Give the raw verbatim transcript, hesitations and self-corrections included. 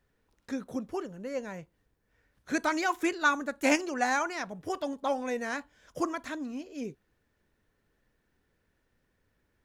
คือคุณพูดอย่างนั้นได้ยังไงคือตอนนี้ออฟฟิศเรามันจะเจ๊งอยู่แล้วเนี่ยผมพูดตรงๆเลยนะคุณมาทำอย่างนี้อีก